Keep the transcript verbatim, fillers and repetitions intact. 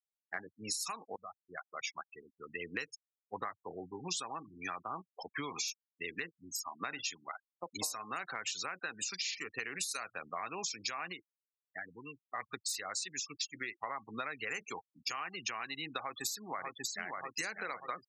Yani insan odaklı yaklaşmak gerekiyor. Devlet odaklı olduğumuz zaman dünyadan kopuyoruz. Devlet insanlar için var. İnsanlara karşı zaten bir suç işliyor. Terörist zaten. Daha ne olsun? Cani. Yani bunun artık siyasi bir suç gibi falan bunlara gerek yok. Cani, caniliğin daha ötesi mi var? Ötesi mi var? Yani diğer taraftan